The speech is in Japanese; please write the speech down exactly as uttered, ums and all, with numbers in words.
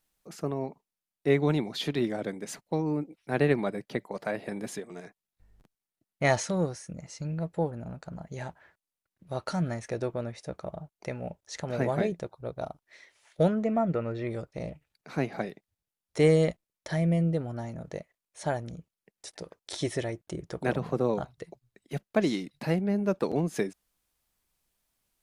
その英語にも種類があるんで、そこ慣れるまで結構大変ですよね。いや、そうですね。シンガポールなのかな。いや、わかんないですけど、どこの人かは。でも、しかもはいはい。悪いところが、オンデマンドの授業で、はいはい。で、対面でもないので、さらにちょっと聞きづらいっていうとこなろるほど。もあって。やっぱり対面だと音声